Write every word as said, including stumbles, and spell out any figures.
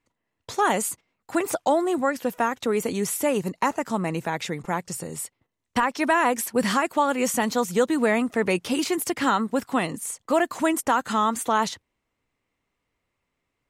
Plus, Quince only works with factories that use safe and ethical manufacturing practices. Pack your bags with high-quality essentials you'll be wearing for vacations to come with Quince. Go to quince dot com slash